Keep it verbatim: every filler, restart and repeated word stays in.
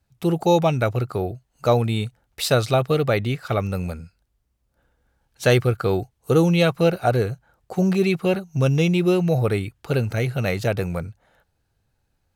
तुर्क' बान्दाफोरखौ गावनि फिसाज्लाफोर बायदि खालामदोंमोन, जायफोरखौ रौनियाफोर आरो खुंगिरिफोर मोन्नैनिबो महरै फोरोंथाय होनाय जादोंमोन।